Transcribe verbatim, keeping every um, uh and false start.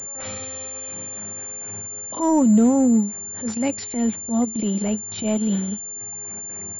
Oh no, his legs felt wobbly like jelly.